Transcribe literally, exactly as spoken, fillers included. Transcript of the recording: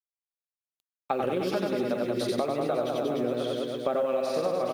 El riu s'alimenta principalment de les fulles, però a la seva part